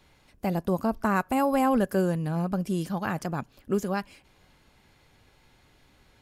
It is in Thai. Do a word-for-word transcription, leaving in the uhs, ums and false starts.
แต่ละตัวก็ตาแป้วแววเหลือเกินเนาะบางทีเขาก็อาจจะแบบรู้สึกว่า